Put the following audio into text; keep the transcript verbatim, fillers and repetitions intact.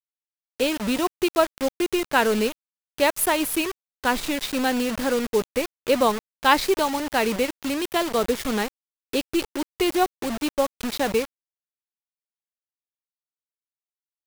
এর বিরক্তিকর প্রকৃতির কারণে ক্যাপসাইসিন কাশির সীমা নির্ধারণ করতে এবং কাশি দমনকারীদের ক্লিনিক্যাল গবেষণায় একটি উত্তেজক উদ্দীপক হিসাবে